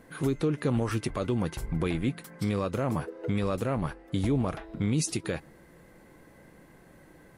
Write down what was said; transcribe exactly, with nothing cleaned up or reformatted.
Вы только можете подумать: боевик, мелодрама, мелодрама, юмор, мистика.